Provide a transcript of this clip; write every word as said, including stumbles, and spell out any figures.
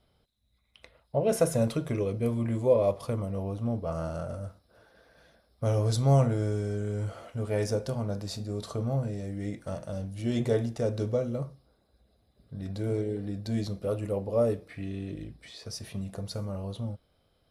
En vrai, ça, c'est un truc que j'aurais bien voulu voir. Après, malheureusement, ben, malheureusement, le, le réalisateur en a décidé autrement et il y a eu un, un vieux égalité à deux balles là. Les deux, les deux, ils ont perdu leurs bras et puis, et puis ça s'est fini comme ça, malheureusement.